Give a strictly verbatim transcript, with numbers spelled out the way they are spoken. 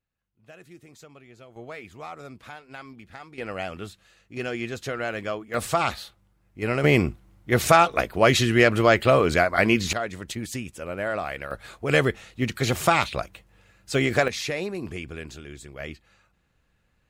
That if you think somebody is overweight, rather than pan- namby-pambying around us, you know, you just turn around and go, you're fat. You know what I mean? You're fat, like, why should you be able to buy clothes? I, I need to charge you for two seats on an airline or whatever, because you, you're fat, like. So you're kind of shaming people into losing weight.